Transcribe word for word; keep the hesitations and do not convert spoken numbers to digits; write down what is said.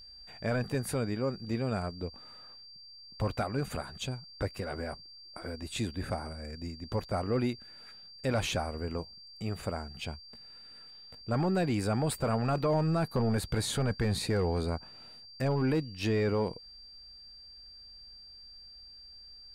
Era intenzione di, Lo- di Leonardo portarlo in Francia, perché l'aveva aveva deciso di fare, di, di portarlo lì e lasciarvelo in Francia. La Monna Lisa mostra una donna con un'espressione pensierosa e un leggero